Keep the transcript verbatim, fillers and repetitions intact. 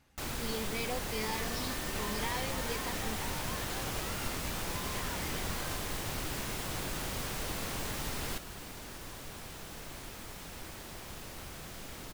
y Herrero quedaron con graves grietas frontales.